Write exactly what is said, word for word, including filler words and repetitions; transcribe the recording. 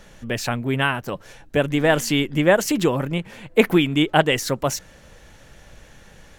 sanguinato per diversi, diversi giorni, e quindi adesso passiamo